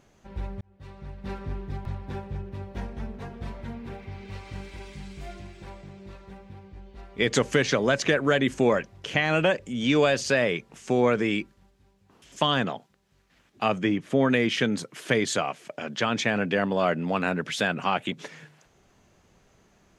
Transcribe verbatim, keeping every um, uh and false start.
It's official. Let's get ready for it. Canada, U S A for the final of the Four Nations face-off. Uh, John Shannon, Darren Millard, and one hundred percent Hockey.